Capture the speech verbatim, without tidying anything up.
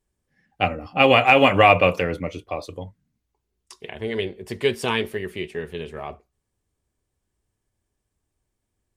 I don't know. I want I want Rob out there as much as possible. Yeah, I think, I mean, it's a good sign for your future if it is Rob.